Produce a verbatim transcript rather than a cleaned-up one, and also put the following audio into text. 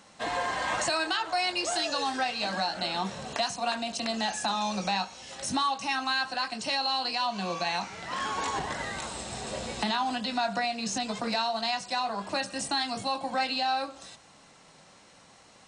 So in my brand new single on radio right now, that's what I mentioned in that song about small town life that I can tell all of y'all know about. And I want to do my brand new single for y'all and ask y'all to request this thing with local radio.